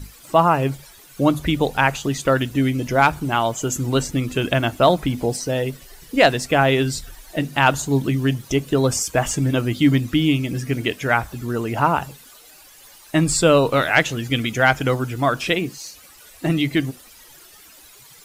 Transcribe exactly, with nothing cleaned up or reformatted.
Five, once people actually started doing the draft analysis and listening to N F L people say, yeah, this guy is an absolutely ridiculous specimen of a human being and is going to get drafted really high. And so, or actually he's going to be drafted over Jamar Chase. And you could